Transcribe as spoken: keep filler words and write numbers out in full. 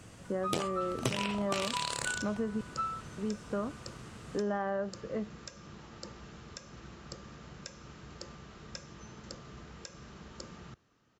de, de miedo. No sé si has visto las... Es,